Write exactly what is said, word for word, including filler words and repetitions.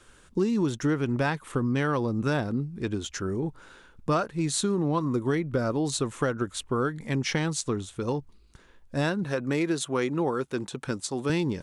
Lee was driven back from Maryland then, it is true, but he soon won the great battles of Fredericksburg and Chancellorsville, and had made his way north into Pennsylvania.